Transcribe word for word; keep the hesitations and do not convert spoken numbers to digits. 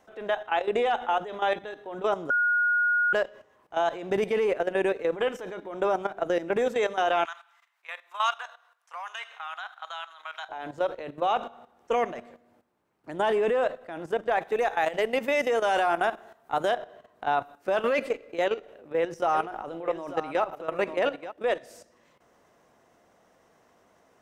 Idea ആദ്യമായിട്ട് കൊണ്ടുവന്നത് empirically അതിനൊരു എവിഡൻസ് ഒക്കെ കൊണ്ടുവന്ന് അത് ഇൻട്രൊഡ്യൂസ് ചെയ്യുന്ന ആരാണ്? എഡ്വാർഡ് ത്രോണ്ടൈക്ക് ആണ്. അതാണ് നമ്മുടെ ആൻസർ, എഡ്വാർഡ് ത്രോണ്ടൈക്ക്. എന്നാൽ ഈ ഒരു കൺസെപ്റ്റ് ആക്ച്വലി ഐഡന്റിഫൈ ചെയ്ത ആരാണ്? അത് ഫെഡറിക് എൽ വെൽസ് ആണ്. അതും കൂടെ നോർത്തിരിക്കുക, ഫെഡറിക് എൽ വെൽസ്.